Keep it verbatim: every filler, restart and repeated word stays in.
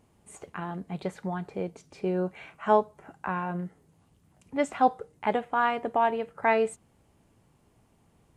Um, I just wanted to help, um, just help edify the body of Christ.